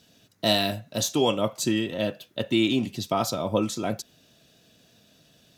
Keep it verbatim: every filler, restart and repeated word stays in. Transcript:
er, er stor nok til, at, at det egentlig kan spare sig at holde så langt.